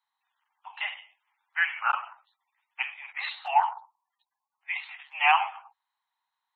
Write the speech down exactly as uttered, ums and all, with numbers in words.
Okay, very well. And in this form, this is now